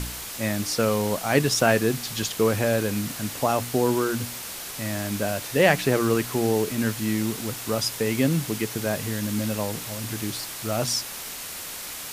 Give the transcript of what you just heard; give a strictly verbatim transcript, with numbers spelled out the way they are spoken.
And so I decided to just go ahead and, and plow forward. And uh, today I actually have a really cool interview with Russ Fagan. We'll get to that here in a minute. I'll, I'll introduce Russ.